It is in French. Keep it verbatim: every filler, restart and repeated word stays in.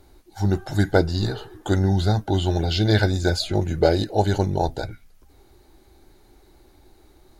Vous ne pouvez pas dire que nous imposons la généralisation du bail environnemental.